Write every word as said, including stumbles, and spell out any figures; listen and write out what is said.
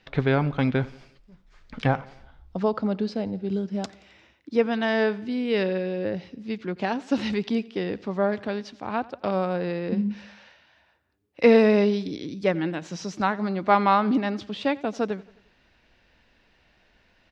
kan være omkring det. Ja. Og hvor kommer du så ind i billedet her? Jamen, øh, vi, øh, vi blev kærester, da vi gik øh, på Royal College of Art, og øh, mm. øh, jamen, altså, så snakker man jo bare meget om hinandens projekter, så det